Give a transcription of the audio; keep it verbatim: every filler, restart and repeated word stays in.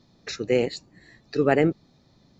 sud-est trobarem